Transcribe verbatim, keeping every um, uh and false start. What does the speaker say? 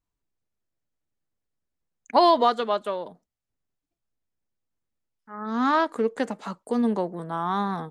어, 맞아, 맞아. 아, 그렇게 다 바꾸는 거구나.